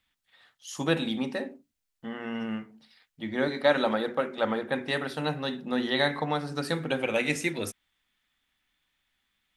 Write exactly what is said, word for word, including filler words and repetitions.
Súper límite. Mm, yo creo que, claro, la mayor, par- la mayor cantidad de personas no, no llegan como a esa situación, pero es verdad que sí, pues